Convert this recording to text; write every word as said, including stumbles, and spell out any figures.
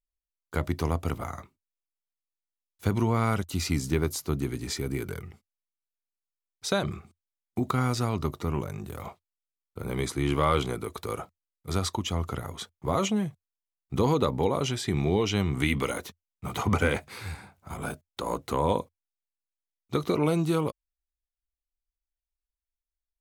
Kapitola prvá. Február tisícdeväťstodeväťdesiatjeden. Sem, ukázal doktor Lendl. To nemyslíš vážne, doktor? Zaskúčal Kraus. Vážne? Dohoda bola, že si môžem vybrať. No dobre, ale toto... Doktor Lendl